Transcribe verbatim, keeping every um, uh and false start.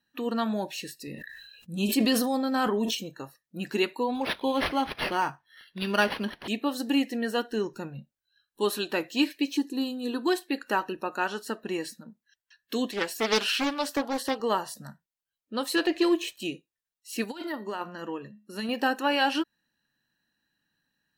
культурном обществе. Ни тебе звона наручников, ни крепкого мужского словца, ни мрачных типов с бритыми затылками. После таких впечатлений любой спектакль покажется пресным. Тут я совершенно с тобой согласна. Но все-таки учти, сегодня в главной роли занята твоя жена.